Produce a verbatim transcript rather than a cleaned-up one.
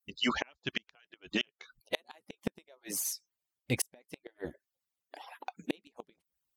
you have to be kind of a dick. And I think the thing I was expecting or maybe hoping